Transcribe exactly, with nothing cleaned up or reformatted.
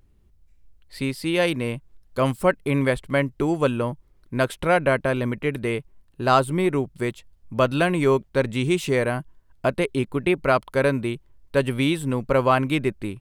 ਸੀ ਸੀ ਆਈ ਨੇ comfort investment to ਵੱਲੋਂ ਨਗਸਟਰਾ data limited ਦੇ ਲਾਜ਼ਮੀ ਰੂਪ ਵਿੱਚ ਬਦਲਣਯੋਗ ਤਰਜੀਹੀ ਸ਼ੇਅਰਾਂ ਅਤੇ ਇਕੁਇਟੀ ਪ੍ਰਾਪਤ ਕਰਨ ਦੀ ਤਜਵੀਜ਼ ਨੂੰ ਪ੍ਰਵਾਨਗੀ ਦਿੱਤੀ।